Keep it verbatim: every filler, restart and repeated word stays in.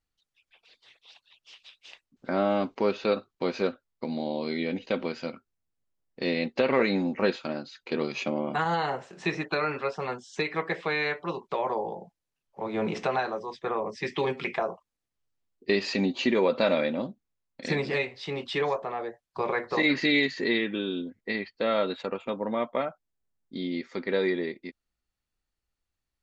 Ah, puede ser, puede ser. Como guionista puede ser. Eh, Terror in Resonance, creo que se llamaba. Ah, sí, sí, Terror in Resonance. Sí, creo que fue productor o, o guionista, una de las dos, pero sí estuvo implicado. Es Shinichiro Watanabe, ¿no? Shinichi- El... eh, Shinichiro Watanabe, correcto. Sí, sí, es el... está desarrollado por MAPPA y fue creado y